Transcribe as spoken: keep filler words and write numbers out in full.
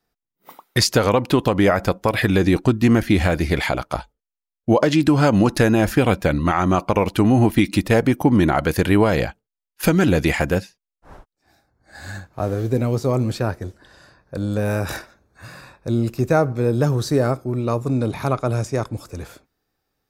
استغربت طبيعة الطرح الذي قدم في هذه الحلقة، وأجدها متنافرة مع ما قررتموه في كتابكم من عبث الرواية، فما الذي حدث؟ هذا بدنا هو سؤال مشاكل. الكتاب له سياق، ولا أظن الحلقة لها سياق مختلف.